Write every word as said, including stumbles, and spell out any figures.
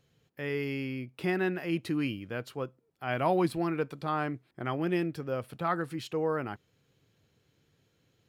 a Canon A two E. That's what I had always wanted at the time. And I went into the photography store and I